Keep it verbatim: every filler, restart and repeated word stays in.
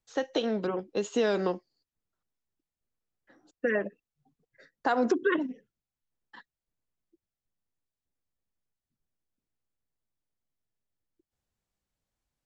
setembro esse ano. Sério. Tá muito perto.